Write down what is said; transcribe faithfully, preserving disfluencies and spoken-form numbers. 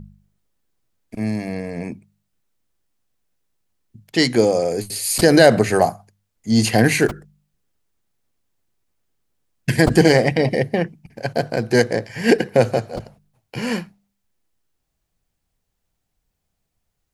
嗯，这个现在不是了，以前是。对对。